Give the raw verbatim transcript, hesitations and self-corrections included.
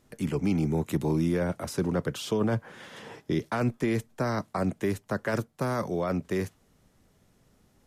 y lo mínimo que podía hacer una persona eh, ante esta ante esta carta o ante